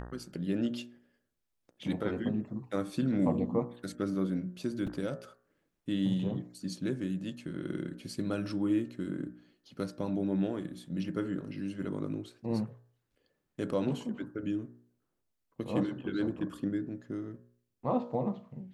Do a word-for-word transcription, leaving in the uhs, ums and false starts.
Ouais, il s'appelle Yannick. Je l'ai Non, je pas connais pas vu. du tout. C'est un film Ça parle de où quoi? ça se passe dans une pièce de théâtre et Ok. il, il se lève et il dit que, que c'est mal joué, que qu'il passe pas un bon moment. Et, c'est- mais je l'ai pas vu, hein, j'ai juste vu la bande-annonce, c'était ça. Hmm. Et apparemment, Non, ce film cool. est très bien. Je crois qu'il a Ouais, même, ça il peut, a ça même été peut. primé, donc... euh, Ouais, à ce point-là, à ce point-là.